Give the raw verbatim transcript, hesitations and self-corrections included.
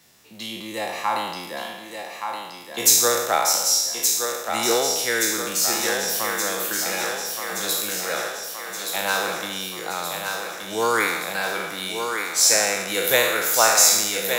Do you do that? How do you do that? How do you do that? It's a growth process. It's a growth process. The old Carrie would be sitting there in the front row freaking out. I'm just being real. And I would be um, worried, and I would be saying the event reflects me.